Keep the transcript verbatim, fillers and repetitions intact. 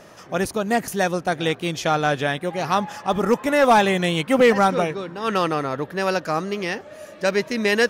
और इसको next level तक लेके इंशाल्लाह जाएं, क्योंकि हम अब रुकने वाले नहीं हैं। क्यों भाई इमरान भाई? नो नो नो नो रुकने वाला काम नहीं है। जब इतनी मेहनत